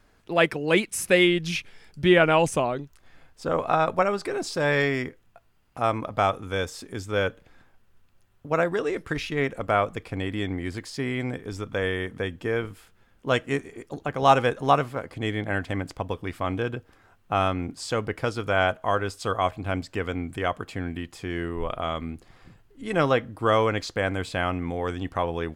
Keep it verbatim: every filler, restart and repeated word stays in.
like late stage B N L song. So uh, what I was gonna say um, about this is that what I really appreciate about the Canadian music scene is that they they give like it, like a lot of it a lot of Canadian entertainment's publicly funded. Um, so because of that, artists are oftentimes given the opportunity to, um, you know, like grow and expand their sound more than you probably